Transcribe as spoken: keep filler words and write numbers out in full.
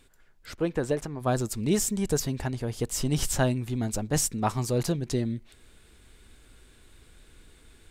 springt er seltsamerweise zum nächsten Lied, deswegen kann ich euch jetzt hier nicht zeigen, wie man es am besten machen sollte mit dem